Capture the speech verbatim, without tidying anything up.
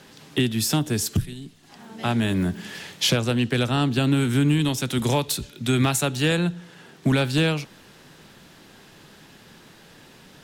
et du Saint-Esprit. Amen. Amen. Chers amis pèlerins, bienvenue dans cette grotte de Massabielle où la Vierge